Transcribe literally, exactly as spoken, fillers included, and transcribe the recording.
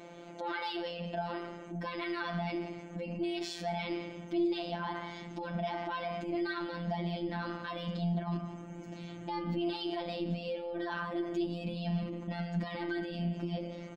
பானை வேற்றோன், கணநாதன், விக்னேஸ்வரன், பிள்ளையார் போன்ற பல திருநாமங்களில் நாம் அழைக்கின்றோம். நம் வினைகளை வேரோடு அறுத்து எறியும் நம் கணபதிக்கு